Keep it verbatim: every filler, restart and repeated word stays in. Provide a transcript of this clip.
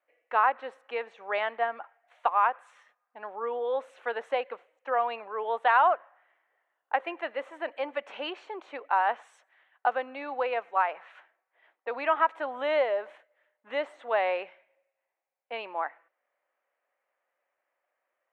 God just gives random thoughts and rules for the sake of throwing rules out. I think that this is an invitation to us of a new way of life, that we don't have to live this way anymore.